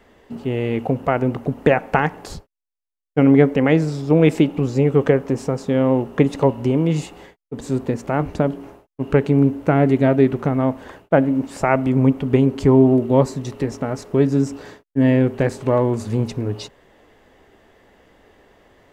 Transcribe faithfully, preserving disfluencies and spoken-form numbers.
Que é comparando com o P-Ataque. Se eu não me engano, tem mais um efeitozinho que eu quero testar, assim, é o Critical Damage. Eu preciso testar, sabe? Pra quem tá ligado aí do canal, sabe muito bem que eu gosto de testar as coisas, né? Eu testo lá os vinte minutos.